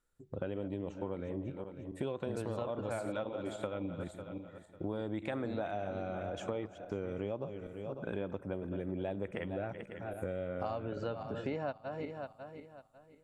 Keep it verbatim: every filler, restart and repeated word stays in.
غالبا دي المشهورة الأيام دي. في لغة تانية اسمها بالظبط ار بس فعلا. الأغلب بيشتغل، وبيكمل بقى شوية رياضة رياضة كده من من اللي قلبك يعملها. اه بالظبط، فيها